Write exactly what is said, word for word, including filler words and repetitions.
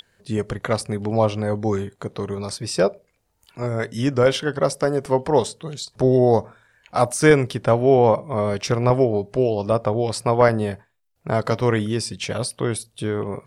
те прекрасные бумажные обои, которые у нас висят. И дальше как раз станет вопрос, то есть по оценке того чернового пола, да, того основания, который есть сейчас, то есть